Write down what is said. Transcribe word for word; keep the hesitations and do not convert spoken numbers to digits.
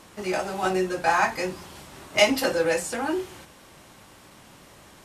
the other one in the back and enter the restaurant.